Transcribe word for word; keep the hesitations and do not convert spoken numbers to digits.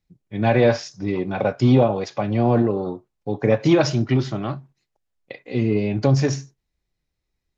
en áreas de narrativa o español o, o creativas incluso, ¿no? Eh, entonces,